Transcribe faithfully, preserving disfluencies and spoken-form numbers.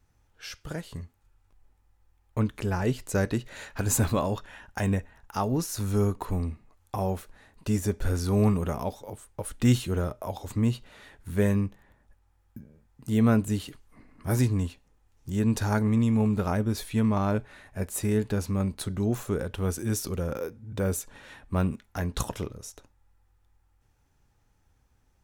sprechen. Und gleichzeitig hat es aber auch eine Auswirkung auf diese Person oder auch auf, auf dich oder auch auf mich, wenn jemand sich, weiß ich nicht, jeden Tag Minimum drei bis viermal erzählt, dass man zu doof für etwas ist oder dass man ein Trottel ist.